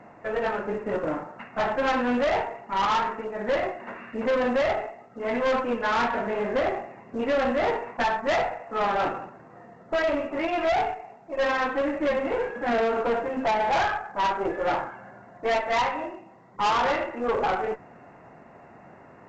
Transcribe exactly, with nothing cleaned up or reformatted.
நம்ம பிரிச்சிருக்கிறோம். First one வந்து R அப்படிங்கிறது, இது வந்து என்ஓடி நாட் அப்படிங்கிறது, இது வந்து சப்ஜெக்ட் ப்ராப்ளம். ஸோ இந்த த்ரீ வே இதை நம்ம பிரிச்சு எழுதி ஒரு கொஸ்டின் பேக்கா மாற்றிருக்கிறோம். டேகிங் ஆர் என் யூ அப்படி